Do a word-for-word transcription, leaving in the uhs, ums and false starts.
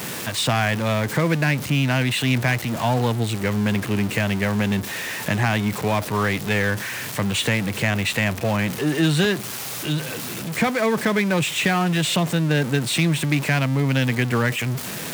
side. Uh, COVID nineteen obviously impacting all levels of government, including county government, and, and how you cooperate there from the state and the county standpoint. Is it is overcoming those challenges something that, that seems to be kind of moving in a good direction?